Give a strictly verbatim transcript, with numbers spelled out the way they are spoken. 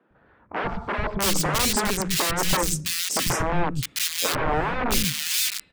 As próximas grandes resistências, então, eram